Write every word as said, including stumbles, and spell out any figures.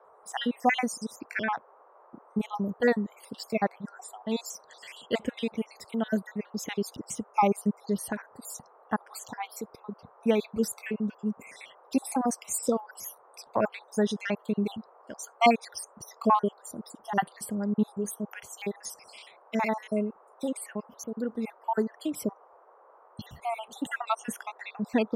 ao invés de ficar me lamentando e frustrada em relação a isso, eu também acredito que nós devemos ser os principais interessados a postar isso tudo. E aí buscando quem são as pessoas que podem nos ajudar a entender. Então, são médicos, são psicólogos, são psiquiatras, são amigos, são parceiros. É, quem são? São grupo de apoio? Quem são? É, quem são nossas contas?